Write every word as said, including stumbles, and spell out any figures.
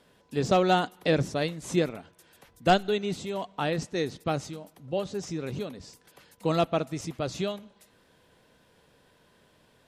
Les habla Erzaín Sierra, dando inicio a este espacio Voces y Regiones, con la participación